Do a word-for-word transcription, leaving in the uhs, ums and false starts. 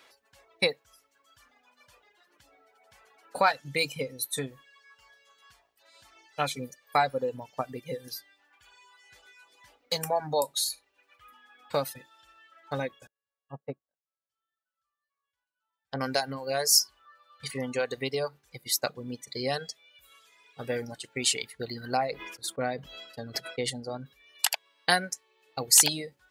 hit. Quite big hitters too. Actually, five of them are quite big hitters. In one box. Perfect. I like that. I'll pick that. And on that note, guys, if you enjoyed the video, if you stuck with me to the end, I very much appreciate if you could leave a like, subscribe, turn notifications on, and I will see you